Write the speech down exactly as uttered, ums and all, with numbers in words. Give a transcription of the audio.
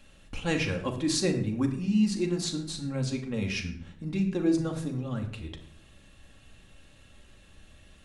pleasure of descending with ease, innocence and resignation. Indeed, there is nothing like it.